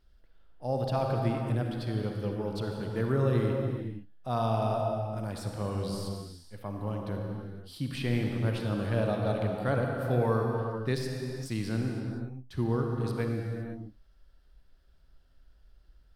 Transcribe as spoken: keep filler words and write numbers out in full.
all the talk of the ineptitude of the World Surf League, they really, uh, and I suppose if I'm going to heap shame perpetually on their head, I've got to give them credit for this season. Tour has been